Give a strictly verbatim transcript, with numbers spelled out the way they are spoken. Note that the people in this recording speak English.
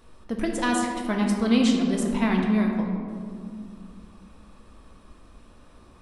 The prince asked for an explanation of this apparent miracle.